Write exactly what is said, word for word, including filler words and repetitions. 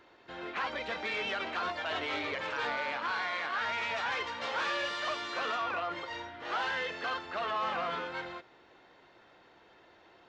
Happy to be in your company. Hi, hi, hi, hi, hi, cockalorum, hi, cockalorum.